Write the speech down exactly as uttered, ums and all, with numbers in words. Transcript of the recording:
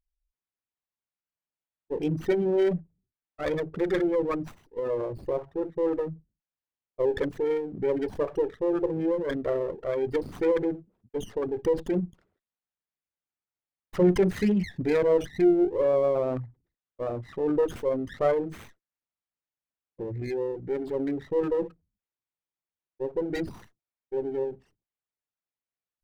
So in same way, I have created here one uh, software folder. Uh, you can say there is a software folder here, and uh, I just saved it just for the testing. So you can see there are few uh, uh, folders and files. So here there is a new folder. Open this. There is a